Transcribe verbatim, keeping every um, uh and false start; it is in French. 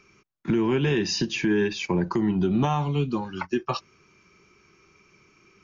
Le relais est situé sur la commune de Marle, dans le département.